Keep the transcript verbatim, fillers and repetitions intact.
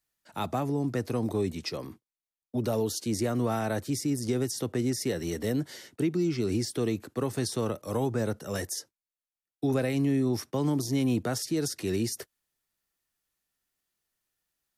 a Pavlom Petrom Gojdičom. Udalosti z januára tisícdeväťstopäťdesiatjeden priblížil historik profesor Robert Lec. Uverejňujú v plnom znení pastiersky list